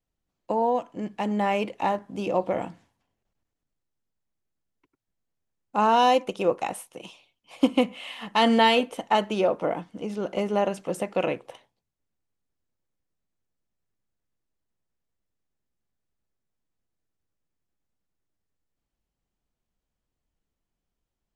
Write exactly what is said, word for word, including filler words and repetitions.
o A Night at the Opera. Ay, te equivocaste. A Night at the Opera es, la- es la respuesta correcta.